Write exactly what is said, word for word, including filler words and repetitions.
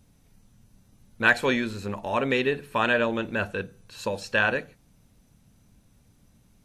Maxwell uses an automated finite element method to solve static,